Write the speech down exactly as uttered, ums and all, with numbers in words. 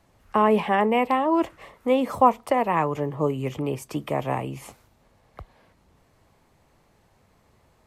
Ai hanner awr neu chwarter awr yn hwyr wnest ti gyrraedd?